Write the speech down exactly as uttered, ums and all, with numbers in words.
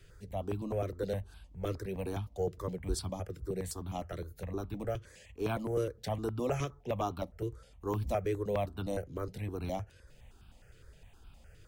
ඉතා බිගුණවර්ධන මන්ත්‍රීවරයා කෝප් කමිටුවේ සභාපතිතුරේ සඳහා තරග කරලා තිබුණා. ඒ අනුව ඡන්ද දොළහක් ලබාගත්තු රෝහිතා බේගුණවර්ධන මන්ත්‍රීවරයා